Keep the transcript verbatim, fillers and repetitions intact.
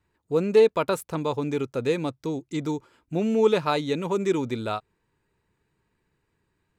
ಒಂದೇ ಪಟಸ್ತಂಭ ಹೊಂದಿರುತ್ತದೆ ಮತ್ತು ಇದು ಮುಮ್ಮೂಲೆ ಹಾಯಿಯನ್ನು ಹೊಂದಿರುವುದಿಲ್ಲ.